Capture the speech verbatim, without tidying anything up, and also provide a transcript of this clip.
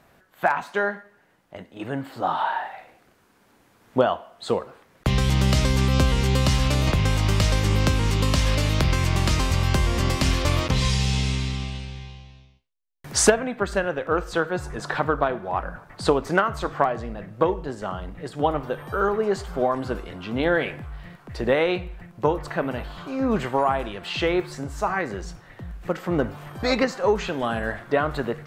faster, and even fly. Well, sort of. seventy percent of the Earth's surface is covered by water, so it's not surprising that boat design is one of the earliest forms of engineering. Today, boats come in a huge variety of shapes and sizes, but from the biggest ocean liner down to the